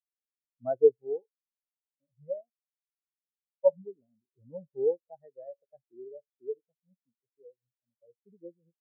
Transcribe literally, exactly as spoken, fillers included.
Mas eu vou reformulando. Eu não vou carregar essa carteira cheia de cartão SIM, porque é perigoso a gente